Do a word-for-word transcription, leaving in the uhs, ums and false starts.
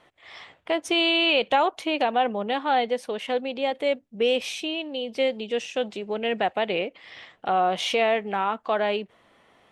কাজে এটাও ঠিক, আমার মনে হয় যে সোশ্যাল মিডিয়াতে বেশি নিজের নিজস্ব জীবনের ব্যাপারে শেয়ার না করাই